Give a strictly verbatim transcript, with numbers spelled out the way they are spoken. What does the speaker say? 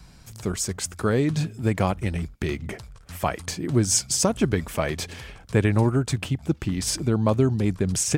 fifth or sixth grade, they got in a big fight. It was such a big fight that in order to keep the peace, their mother made them sit